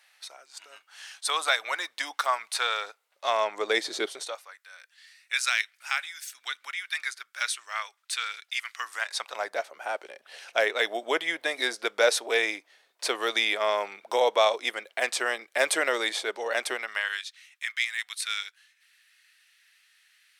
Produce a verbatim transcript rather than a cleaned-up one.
sides and stuff. So it's like when it do come to um, relationships and stuff like that, it's like, how do you th- what what do you think is the best route to even prevent something like that from happening? Like like what, what do you think is the best way to really um, go about even entering entering a relationship or entering a marriage and being able to